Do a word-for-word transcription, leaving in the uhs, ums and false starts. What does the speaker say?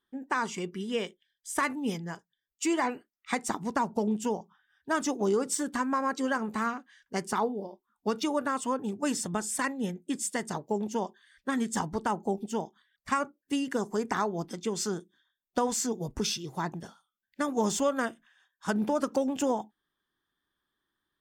大学毕业三年了，居然还找不到工作。那就我有一次他妈妈就让他来找我，我就问他说，你为什么三年一直在找工作，那你找不到工作？他第一个回答我的就是都是我不喜欢的。那我说呢，很多的工作